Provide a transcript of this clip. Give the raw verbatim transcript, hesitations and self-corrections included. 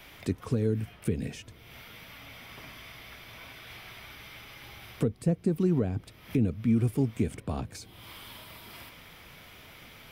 Declared finished. Protectively wrapped in a beautiful gift box.